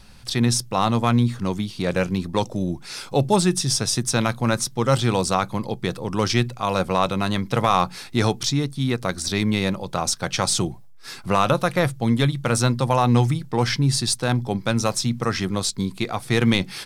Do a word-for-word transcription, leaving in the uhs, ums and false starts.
z plánovaných nových jaderných bloků. Opozici se sice nakonec podařilo zákon opět odložit, ale vláda na něm trvá. Jeho přijetí je tak zřejmě jen otázka času. Vláda také v pondělí prezentovala nový plošný systém kompenzací pro živnostníky a firmy.